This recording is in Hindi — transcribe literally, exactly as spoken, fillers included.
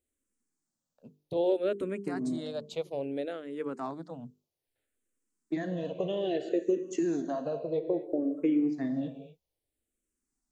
तो मतलब तुम्हें क्या चाहिए एक अच्छे फोन में ना, ये बताओगे तुम। यार मेरे को ना ऐसे कुछ ज्यादा तो देखो फोन का यूज है नहीं,